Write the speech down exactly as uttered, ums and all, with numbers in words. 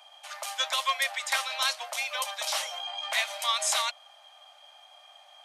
The government be telling lies, but we know the truth. F. Monsanto.